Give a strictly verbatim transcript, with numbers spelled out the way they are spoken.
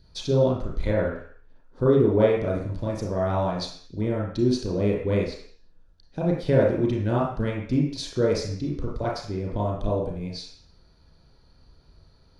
Still unprepared, hurried away by the complaints of our allies, we are induced to lay it waste. Have a care that we do not bring deep disgrace and deep perplexity upon Peloponnese.